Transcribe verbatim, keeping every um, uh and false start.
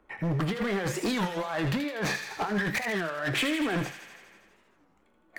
giving us evil ideas, undertaking our achievements,